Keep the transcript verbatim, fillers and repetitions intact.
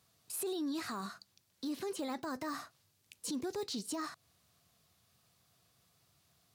司令你好，野风前来报道，请多多指教。